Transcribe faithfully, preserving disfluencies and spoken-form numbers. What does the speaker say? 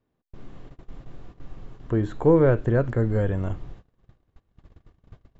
поисковый отряд гагарина.